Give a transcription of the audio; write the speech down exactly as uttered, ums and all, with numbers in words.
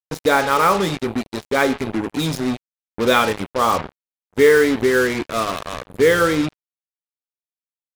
this guy, not only you can beat this guy, you can do it easily without any problem. Very, very, uh, very